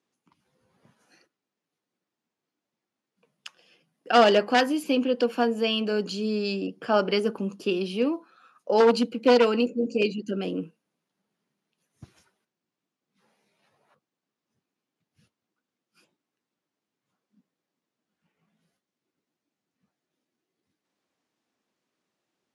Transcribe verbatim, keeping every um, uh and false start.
Olha, quase sempre eu tô fazendo de calabresa com queijo ou de pepperoni com queijo também.